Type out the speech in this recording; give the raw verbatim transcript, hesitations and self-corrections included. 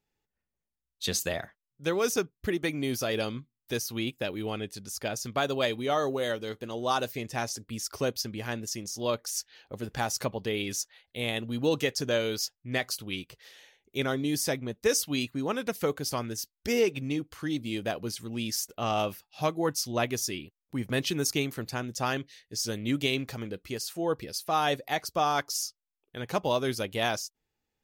just there. There was a pretty big news item this week that we wanted to discuss. And by the way, we are aware there have been a lot of Fantastic Beasts clips and behind the scenes looks over the past couple days, and we will get to those next week. In our news segment this week, we wanted to focus on this big new preview that was released of Hogwarts Legacy. We've mentioned this game from time to time. This is a new game coming to P S four, P S five, Xbox, and a couple others, I guess.